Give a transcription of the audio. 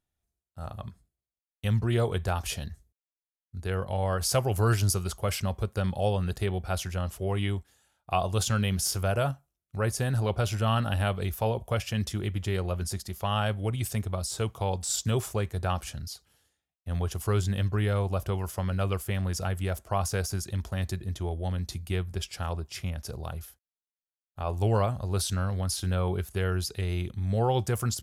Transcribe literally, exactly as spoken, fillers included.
um, embryo adoption. There are several versions of this question. I'll put them all on the table, Pastor John, for you. Uh, a listener named Sveta writes in, hello, Pastor John. I have a follow-up question to A B J eleven sixty-five. What do you think about so-called snowflake adoptions, in which a frozen embryo left over from another family's I V F process is implanted into a woman to give this child a chance at life? Uh, Laura, a listener, wants to know if there's a moral difference